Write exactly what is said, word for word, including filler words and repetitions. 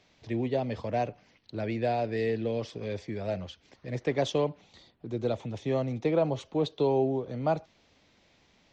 contribuya a mejorar la vida de los eh, ciudadanos. En este caso, desde la Fundación Integra hemos puesto en marcha